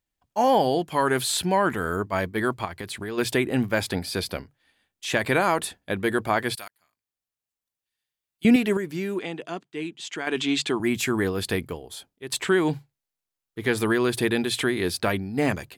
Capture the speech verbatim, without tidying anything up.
All part of Smarter by BiggerPockets real estate investing system. Check it out at bigger pockets dot com. You need to review and update strategies to reach your real estate goals. It's true, because the real estate industry is dynamic